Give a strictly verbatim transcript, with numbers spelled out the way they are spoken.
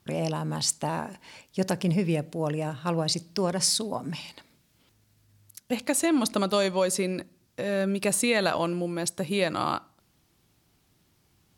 elämästä jotakin hyviä puolia haluaisit tuoda Suomeen? Ehkä semmoista mä toivoisin, mikä siellä on mun mielestä hienoa,